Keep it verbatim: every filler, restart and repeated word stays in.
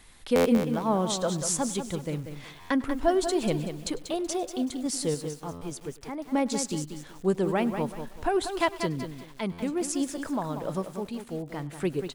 Kier enlarged on the subject of them and proposed to him to enter into the service of His Britannic Majesty with the rank of Post Captain and to receive the command of a forty-four gun frigate.